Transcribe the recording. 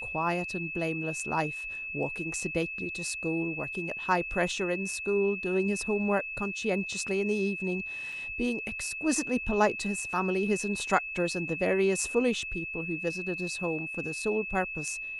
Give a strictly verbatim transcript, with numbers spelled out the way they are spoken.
quiet and blameless life, walking sedately to school, working at high pressure in school, doing his homework conscientiously in the evening, being exquisitely polite to his family, his instructors, and the various foolish people who visited his home for the sole purpose